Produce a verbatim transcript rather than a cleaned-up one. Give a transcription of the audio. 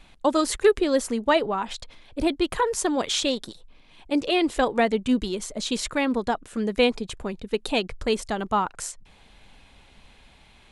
Although scrupulously whitewashed, it had become somewhat shaky, and Anne felt rather dubious as she scrambled up from the vantage point of a keg placed on a box.